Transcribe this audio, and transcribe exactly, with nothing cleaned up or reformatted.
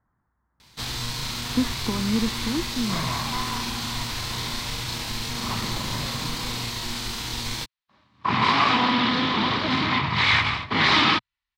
Ты что, не рисуешь меня?